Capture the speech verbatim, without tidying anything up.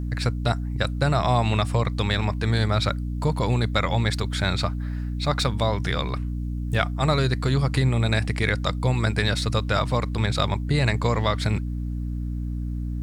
että ja tänä aamuna Fortum ilmoitti myymänsä koko Uniper-omistuksensa Saksan valtiolle. Ja analyytikko Juha Kinnunen ehti kirjoittaa kommentin, jossa toteaa Fortumin saavan pienen korvauksen